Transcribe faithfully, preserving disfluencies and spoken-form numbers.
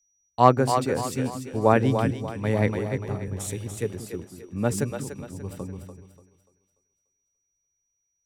ꯑꯒꯁꯇ꯭ꯌ ꯑꯁꯤ ꯄꯨꯋꯥꯔꯤꯒꯤ ꯃꯌꯥꯏ ꯑꯣꯏꯕ ꯇꯥꯃꯤꯜ ꯁꯥꯍꯤꯇ꯭ꯌꯗꯁꯨ ꯃꯁꯛ ꯊꯣꯛꯅ ꯎꯕ ꯐꯪꯏ꯫